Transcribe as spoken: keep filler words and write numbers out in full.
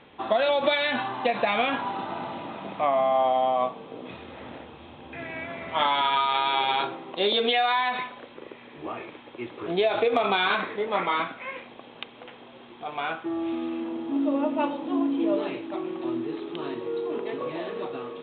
có đi một bên chặt chạm á ờ à nhiều nhiều nhiều à nhiều phía mà mà phía mà mà mà mà